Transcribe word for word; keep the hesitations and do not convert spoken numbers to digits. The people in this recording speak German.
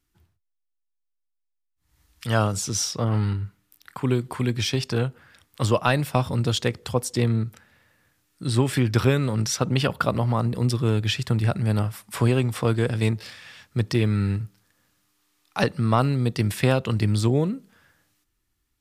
Ja, es ist ähm, coole, coole Geschichte. Also einfach und da steckt trotzdem so viel drin und es hat mich auch gerade nochmal an unsere Geschichte, und die hatten wir in einer vorherigen Folge erwähnt, mit dem alten Mann, mit dem Pferd und dem Sohn.